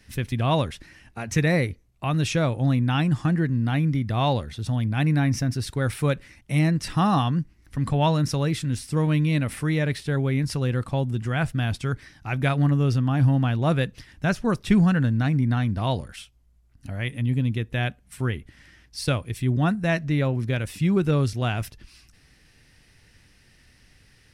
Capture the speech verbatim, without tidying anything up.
fifty dollars. Uh, today on the show, only nine hundred ninety dollars. It's only ninety-nine cents a square foot. And Tom from Koala Insulation is throwing in a free attic stairway insulator called the DraftMaster. I've got one of those in my home. I love it. That's worth two hundred ninety-nine dollars. All right, and you're going to get that free. So if you want that deal, we've got a few of those left.